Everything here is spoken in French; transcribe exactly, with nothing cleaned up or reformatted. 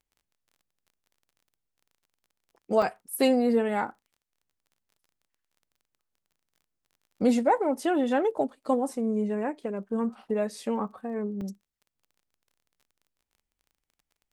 Ouais, c'est le Nigeria. Mais je vais pas te mentir, j'ai jamais compris comment c'est le Nigeria qui a la plus grande population après. euh,